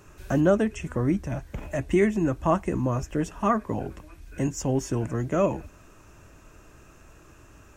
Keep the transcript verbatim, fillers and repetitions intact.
Another Chikorita appears in the Pocket Monsters HeartGold and Soul Silver Go.